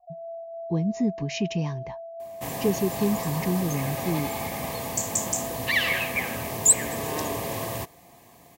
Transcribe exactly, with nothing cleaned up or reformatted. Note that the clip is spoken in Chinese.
文字不是这样的，这些天堂中的文字